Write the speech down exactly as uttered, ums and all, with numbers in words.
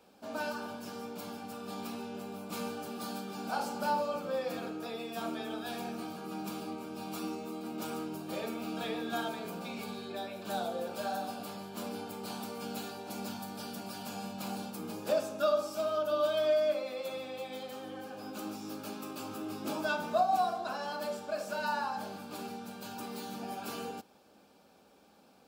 hasta volverte a perder entre la mentira y la verdad. Esto solo es una forma de expresar